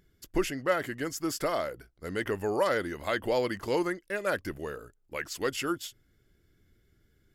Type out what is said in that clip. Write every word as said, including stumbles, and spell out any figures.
Pushing back against this tide, they make a variety of high-quality clothing and activewear, like sweatshirts,